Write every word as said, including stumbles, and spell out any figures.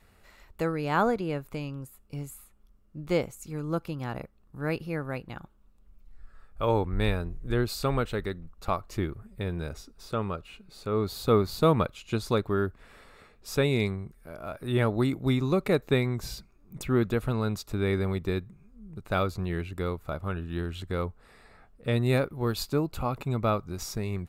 The reality of things is this. You're looking at it right here, right now. Oh man, there's so much I could talk to in this. So much. So, so, so much. Just like we're saying, uh, you know, we, we look at things through a different lens today than we did a thousand years ago, five hundred years ago. And yet we're still talking about the same